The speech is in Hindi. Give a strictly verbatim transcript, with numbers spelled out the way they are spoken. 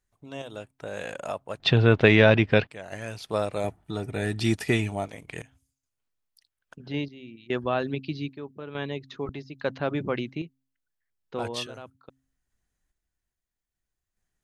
नहीं लगता है, आप अच्छे से तैयारी करके आए हैं इस बार, आप लग रहा है जीत के ही मानेंगे। जी जी, ये वाल्मीकि जी के ऊपर मैंने एक छोटी सी कथा भी पढ़ी थी, तो अच्छा। अगर आप